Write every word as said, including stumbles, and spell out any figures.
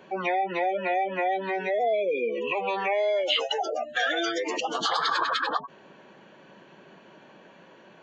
No, no, no, no, no, no, no, no, no.